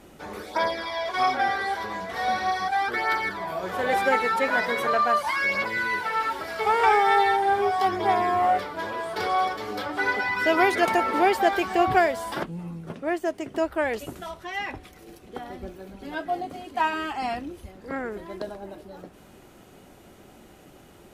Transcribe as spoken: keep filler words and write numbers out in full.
So let's go to check natin sa labas. So where's the where's the TikTokers? Where's the TikTokers? TikToker. Tingnan po ni Tita M. Mm. Ganda ng anak niya.